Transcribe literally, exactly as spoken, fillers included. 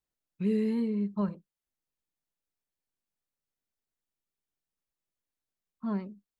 ええ、はい。はい。